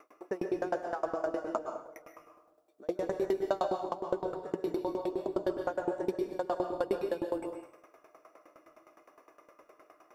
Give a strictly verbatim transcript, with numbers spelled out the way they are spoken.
سيئات أعمالنا من يهده الله فهو المهتدي ومن يضلل فلا تجد له وليا مرشدا